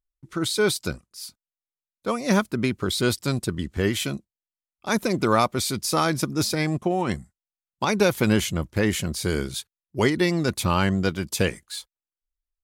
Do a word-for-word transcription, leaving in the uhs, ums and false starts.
Persistence. Don't you have to be persistent to be patient? I think they're opposite sides of the same coin. My definition of patience is waiting the time that it takes.